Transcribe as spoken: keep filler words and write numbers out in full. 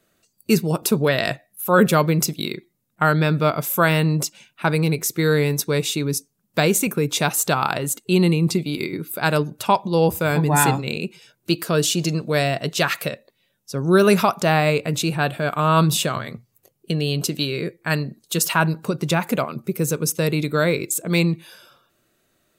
is what to wear for a job interview. I remember a friend having an experience where she was basically chastised in an interview at a top law firm oh, wow. in Sydney because she didn't wear a jacket. It's a really hot day and she had her arms showing in the interview and just hadn't put the jacket on because it was thirty degrees. I mean,